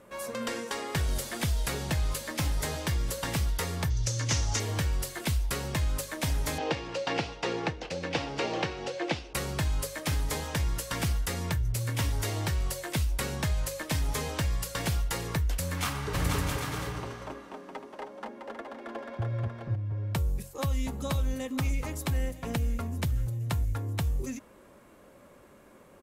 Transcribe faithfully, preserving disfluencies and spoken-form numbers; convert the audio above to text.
Let me explain.